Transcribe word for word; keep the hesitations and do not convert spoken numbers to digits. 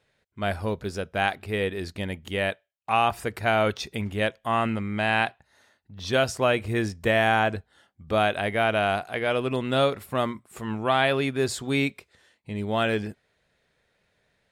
my hope is that that kid is going to get off the couch and get on the mat just like his dad. But I got a I got a little note from from Riley this week, and he wanted